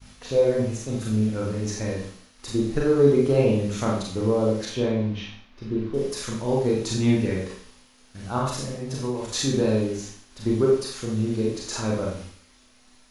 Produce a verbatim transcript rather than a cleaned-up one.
clearing his infamy over his head, to be pilloried again in front of the Royal Exchange, to be whipped from Aldgate to Newgate, and after an interval of two days, to be whipped from Newgate to Tyburn.